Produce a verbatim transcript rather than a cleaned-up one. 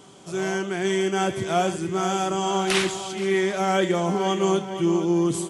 زمینت از برای شیعیان و دوست